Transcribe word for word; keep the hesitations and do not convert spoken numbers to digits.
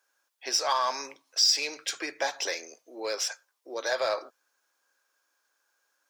His arm seemed to be battling with whatever